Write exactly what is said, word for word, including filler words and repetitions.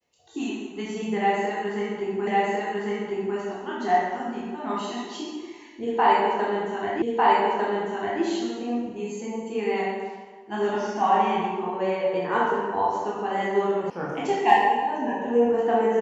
Chi desidera essere presente in, essere presente in questo progetto, di conoscerci, di fare questa mezz'ora di, di, fare questa mezz'ora di shooting, di sentire la loro storia, di come è nato il posto, qual è il loro, e cercare di trasmetterlo in questa mezz'ora.